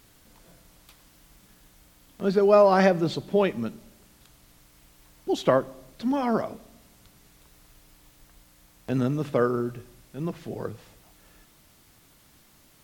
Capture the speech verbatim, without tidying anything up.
I said, well, I have this appointment. We'll start tomorrow. And then the third and the fourth.